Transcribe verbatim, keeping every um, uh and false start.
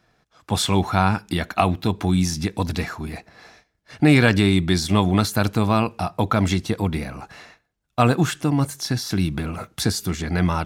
Poslouchá, jak auto po jízdě oddechuje. Nejraději by znovu nastartoval a okamžitě odjel. Ale už to matce slíbil, přestože nemá